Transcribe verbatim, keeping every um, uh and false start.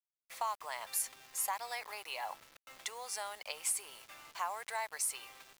fog lamps, satellite radio, dual zone A C, power driver seat,